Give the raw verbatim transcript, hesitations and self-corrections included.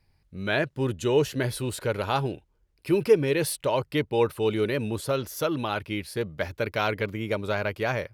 میں پرجوش محسوس کر رہا ہوں کیونکہ میرے اسٹاک کے پورٹ فولیو نے مسلسل مارکیٹ سے بہتر کارکردگی کا مظاہرہ کیا ہے۔